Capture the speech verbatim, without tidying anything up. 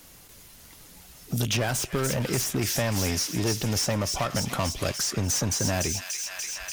The Jasper and Isley families lived in the same apartment complex in Cincinnati.